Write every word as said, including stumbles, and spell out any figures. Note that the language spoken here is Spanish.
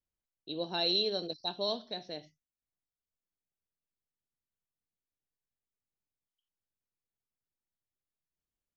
Y vos ahí, donde estás vos, ¿qué haces?